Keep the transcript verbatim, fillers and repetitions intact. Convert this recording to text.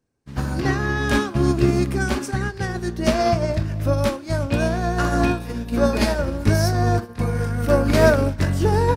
Now here comes another day for your love, for your love, for your love.